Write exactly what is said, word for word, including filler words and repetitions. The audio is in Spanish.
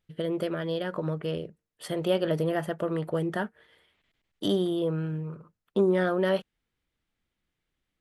diferente manera, como que sentía que lo tenía que hacer por mi cuenta. Y, mm, y nada, una vez